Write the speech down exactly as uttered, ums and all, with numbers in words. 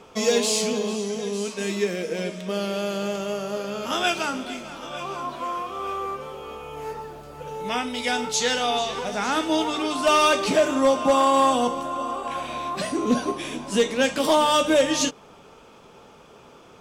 يشون يما همه غمگین. من میگم چرا از همون روزا که رباب ذکر خوابش